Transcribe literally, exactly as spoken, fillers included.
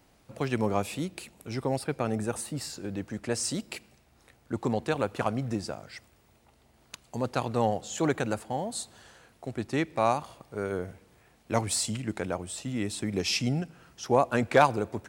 Approche démographique, je commencerai par un exercice des plus classiques, le commentaire de la pyramide des âges, en m'attardant sur le cas de la France, complété par euh, la Russie, le cas de la Russie et celui de la Chine, soit un quart de la population